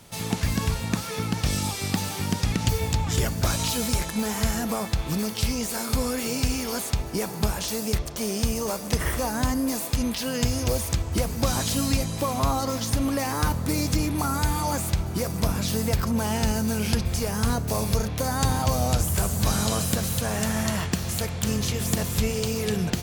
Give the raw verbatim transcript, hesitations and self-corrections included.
Я бачив, як небо вночі загорілось, я бачив, як тіло дихання скінчилось, я бачив, як поруч земля підіймалась, я бачив, як в мене життя поверталось. Здавалося все, закінчився фільм,